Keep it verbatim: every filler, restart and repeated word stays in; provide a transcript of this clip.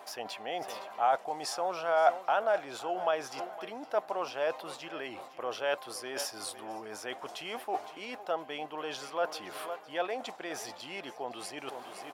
Recentemente, a comissão já analisou mais de trinta projetos de lei, projetos esses do Executivo e também do Legislativo. E além de presidir e conduzir o